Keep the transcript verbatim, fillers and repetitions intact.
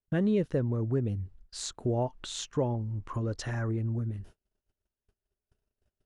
Many of them were women, squat, strong, proletarian women.